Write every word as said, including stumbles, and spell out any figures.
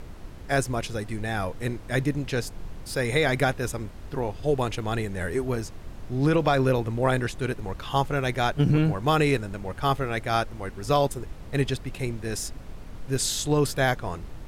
as much as I do now. And I didn't just say, hey, I got this, I'm throw a whole bunch of money in there. It was little by little. The more I understood it, the more confident I got, mm-hmm. the more money, and then the more confident I got, the more results, and, and it just became this this slow stack on